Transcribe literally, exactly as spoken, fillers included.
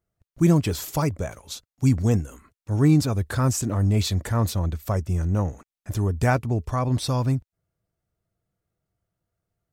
We don't just fight battles, we win them. Marines are the constant our nation counts on to fight the unknown. And through adaptable problem solving,